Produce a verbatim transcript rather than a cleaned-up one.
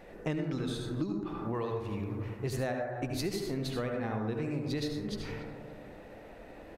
endless loop worldview is that existence right now, living existence,